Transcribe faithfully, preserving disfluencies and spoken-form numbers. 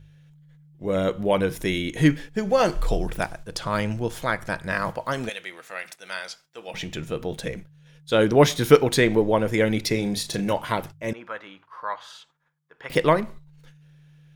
were one of the... Who, who weren't called that at the time, we'll flag that now, but I'm going to be referring to them as the Washington football team. So the Washington football team were one of the only teams to not have anybody cross the picket line.